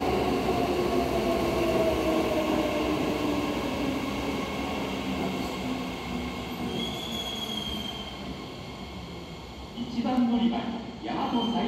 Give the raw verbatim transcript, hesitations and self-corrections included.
いちばん乗り場、大和